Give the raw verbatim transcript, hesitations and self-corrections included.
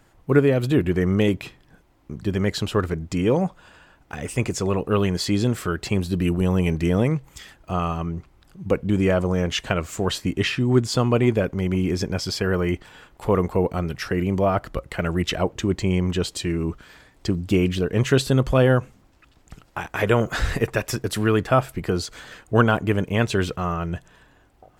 What do the Avs do? Do they make do they make some sort of a deal? I think it's a little early in the season for teams to be wheeling and dealing. Um, but do the Avalanche kind of force the issue with somebody that maybe isn't necessarily quote unquote on the trading block, but kind of reach out to a team just to to gauge their interest in a player? I, I don't. It, that's it's really tough because we're not given answers on